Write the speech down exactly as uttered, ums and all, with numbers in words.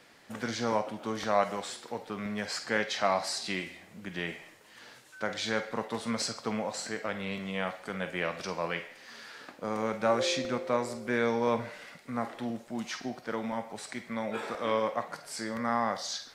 obdržela tuto žádost od městské části kdy. Takže proto jsme se k tomu asi ani nijak nevyjadřovali. Další dotaz byl na tu půjčku, kterou má poskytnout akcionář